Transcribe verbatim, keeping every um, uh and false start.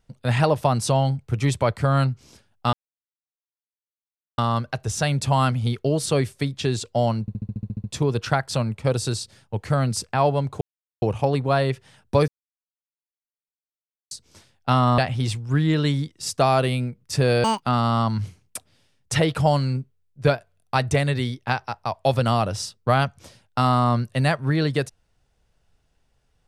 A hella fun song, produced by Curran. Um, um, at the same time, he also features on two of the tracks on Curtis's or Curran's album called, called Holy Wave. Both um, that he's really starting to um, take on the identity uh, uh, of an artist, right? Um, and that really gets